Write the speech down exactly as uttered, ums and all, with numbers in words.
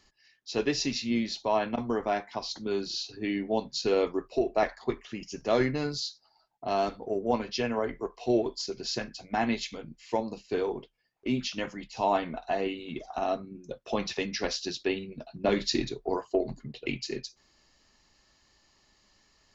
So this is used by a number of our customers who want to report back quickly to donors um, or want to generate reports that are sent to management from the field each and every time a um, point of interest has been noted or a form completed.